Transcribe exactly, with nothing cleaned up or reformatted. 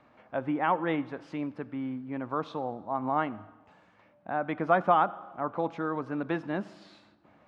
uh, the outrage that seemed to be universal online. Uh, because I thought our culture was in the business